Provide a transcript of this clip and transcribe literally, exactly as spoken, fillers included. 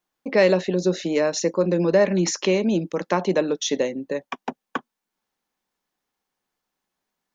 L'etica e la filosofia secondo i moderni schemi importati dall'Occidente.